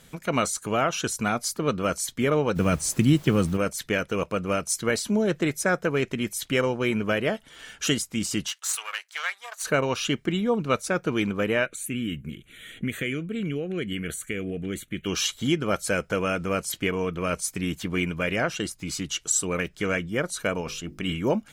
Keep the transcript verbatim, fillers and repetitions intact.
Москва, шестнадцатого, двадцать первого, двадцать третьего, с двадцать пятого по двадцать восьмое, тридцатого и тридцать первого января шесть тысяч сорок килогерц, хороший прием, двадцатого января средний. Михаил Бринев, Владимирская область, Петушки, двадцатого, двадцать первого, двадцать третьего января шесть тысяч сорок килогерц, хороший прием.